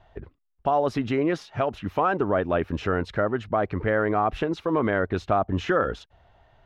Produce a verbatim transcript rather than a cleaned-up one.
Policy Genius helps you find the right life insurance coverage by comparing options from America's top insurers.